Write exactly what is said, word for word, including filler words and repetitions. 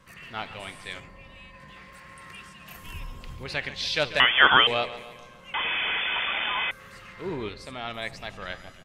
Not going to. Wish I could shut that up. Ooh, semi-automatic sniper rifle.